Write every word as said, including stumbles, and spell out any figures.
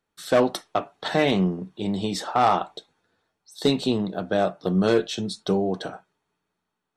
felt a pang in his heart, thinking about the merchant's daughter.